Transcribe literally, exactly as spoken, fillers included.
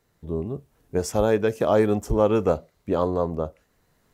olduğunu ve saraydaki ayrıntıları da bir anlamda